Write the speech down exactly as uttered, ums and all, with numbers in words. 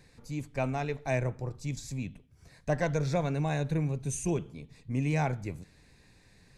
каналів, аеропортів світу. Така держава не має отримувати сотні мільярдів